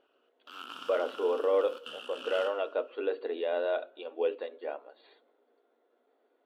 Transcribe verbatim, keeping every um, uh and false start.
Para su horror, encontraron la cápsula estrellada y envuelta en llamas.